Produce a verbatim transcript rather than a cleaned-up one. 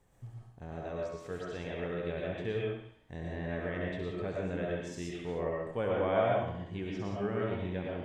Uh, that was the first thing I really got into. And I ran into a cousin that I didn't see for quite a while, and he was homebrewing, and he got me